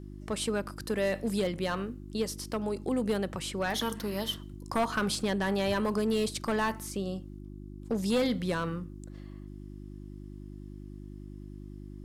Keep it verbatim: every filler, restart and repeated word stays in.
posiłek, który uwielbiam. Jest to mój ulubiony posiłek. Żartujesz? Kocham śniadania, ja mogę nie jeść kolacji. Uwielbiam.